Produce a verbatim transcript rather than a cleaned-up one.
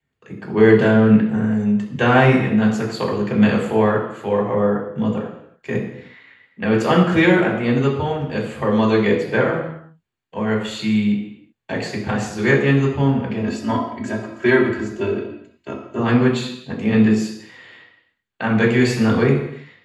like wear down and die, and that's like sort of like a metaphor for her mother. Okay. Now it's unclear at the end of the poem if her mother gets better or if she actually passes away at the end of the poem. Again, it's not exactly clear because the, the, the language at the end is ambiguous in that way.